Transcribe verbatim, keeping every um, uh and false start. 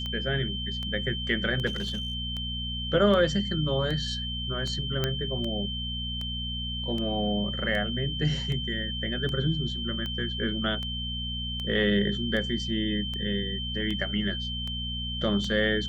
desánimo, que sientas que, que entras en depresión. Pero a veces que no es, no es simplemente como, como realmente que tengas depresión, sino simplemente es, es una, eh, es un déficit eh, de vitaminas. Entonces,